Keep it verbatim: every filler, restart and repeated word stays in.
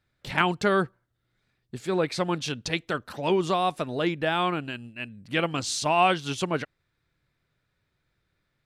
counter. You feel like someone should take their clothes off and lay down and, and, and get a massage. There's so much